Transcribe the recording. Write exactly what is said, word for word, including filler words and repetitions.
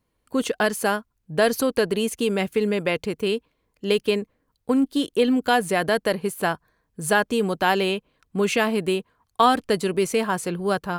کچھ عرصہ درس و تدریس کی محفل میں بیٹھے تھے لیکن ان کی علم کا زیادہ تر حصہ ذاتی مطالعے، مشاہدے اور تجربے سے حاصل ہوا تھا۔